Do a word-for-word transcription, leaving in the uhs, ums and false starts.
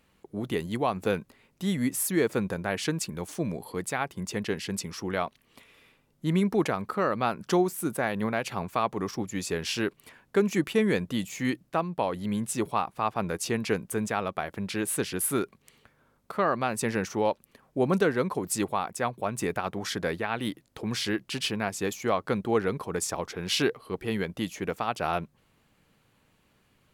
五点一万份，低于四月份等待申请的父母和家庭签证申请数量。移民部长科尔曼周四在牛奶厂发布的数据显示，根据偏远地区担保移民计划发放的签证增加了 百分之四十四。科尔曼先生说，我们的人口计划将缓解大都市的压力，同时支持那些需要更多人口的小城市和偏远地区的发展。